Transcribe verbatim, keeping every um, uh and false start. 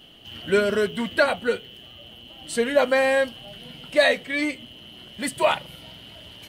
le redoutable, celui-là même qui a écrit l'histoire.